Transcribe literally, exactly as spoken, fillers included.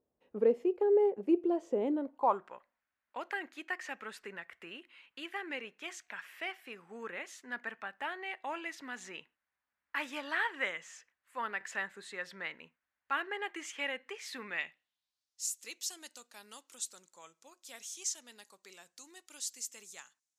Βρεθήκαμε δίπλα σε έναν κόλπο. Όταν κοίταξα προς την ακτή, είδα μερικές καφέ φιγούρες να περπατάνε όλες μαζί. «Αγελάδες!» φώναξα ενθουσιασμένη. «Πάμε να τις χαιρετήσουμε!» Στρίψαμε το κανό προς τον κόλπο και αρχίσαμε να κοπηλατούμε προς τη στεριά.